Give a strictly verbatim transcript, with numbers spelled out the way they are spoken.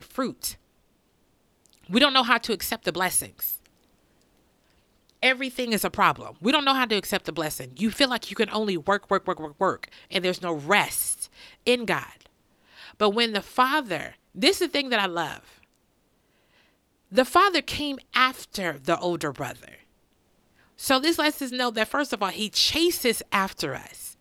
fruit. We don't know how to accept the blessings. Everything is a problem. We don't know how to accept the blessing. You feel like you can only work, work, work, work, work, and there's no rest in God. But when the Father, this is the thing that I love. The Father came after the older brother. So this lets us know that, first of all, he chases after us.